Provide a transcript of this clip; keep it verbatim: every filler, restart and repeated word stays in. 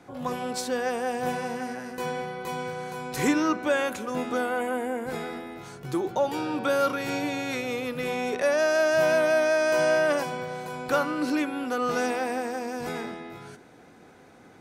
Mangche Thilpek luber Du omberi ni e Kan hlim na le